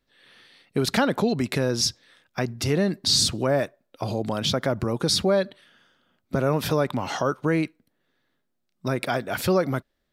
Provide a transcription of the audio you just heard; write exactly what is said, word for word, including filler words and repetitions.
It was kind of cool because I didn't sweat a whole bunch. Like I broke a sweat, but I don't feel like my heart rate, like I, I feel like my